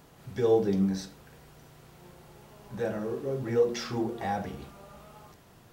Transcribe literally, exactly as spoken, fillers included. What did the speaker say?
buildings that are a real true abbey.